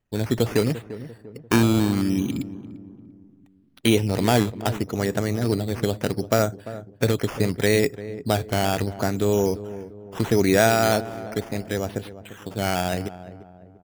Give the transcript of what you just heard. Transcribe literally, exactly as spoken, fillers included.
unas situaciones y, y es normal, así como ella también algunas veces va a estar ocupada, pero que siempre va a estar buscando su seguridad, que siempre va a ser, o sea, ella